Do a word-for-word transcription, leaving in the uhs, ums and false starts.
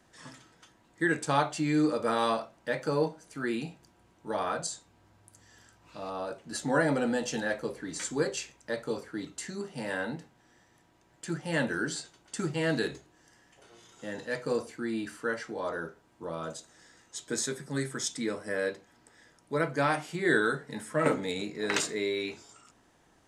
Here to talk to you about Echo three rods. Uh, this morning I'm going to mention Echo three switch, Echo three two-hand, two-handers, two-handed, and Echo three freshwater rods, specifically for steelhead. What I've got here in front of me is a